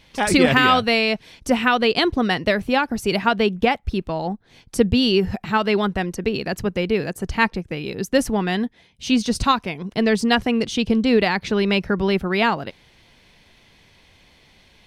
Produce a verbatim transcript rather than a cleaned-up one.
to yeah, how yeah. they to how they implement their theocracy, to how they get people to be how they want them to be. That's what they do. That's the tactic they use. This woman, she's just talking, and there's nothing that she can do to actually make her believe a reality.